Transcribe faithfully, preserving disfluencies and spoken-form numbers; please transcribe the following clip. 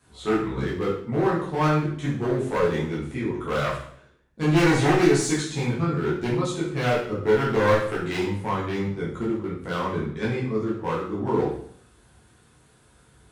Certainly, but more inclined to bullfighting than fieldcraft. And yet as early as sixteen hundred, they must have had a better dog for game finding than could have been found in any other part of the world.